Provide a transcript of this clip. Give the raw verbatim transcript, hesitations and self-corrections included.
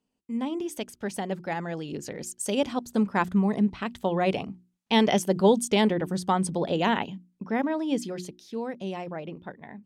ninety-six percent of Grammarly users say it helps them craft more impactful writing. And as the gold standard of responsible A I, Grammarly is your secure A I writing partner.